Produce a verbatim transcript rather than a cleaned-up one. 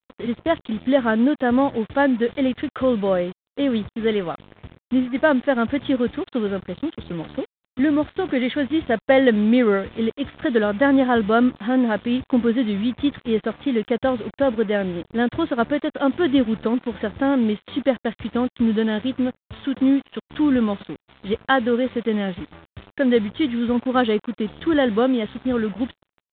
J'espère qu'il plaira notamment aux fans de Electric Callboy. Et oui, vous allez voir. N'hésitez pas à me faire un petit retour sur vos impressions sur ce morceau. Le morceau que j'ai choisi s'appelle Mirror. Il est extrait de leur dernier album, Unhappy, composé de huit titres et est sorti le quatorze octobre dernier. L'intro sera peut-être un peu déroutante pour certains, mais super percutante, qui nous donne un rythme soutenu sur tout le morceau. J'ai adoré cette énergie. Comme d'habitude, je vous encourage à écouter tout l'album et à soutenir le groupe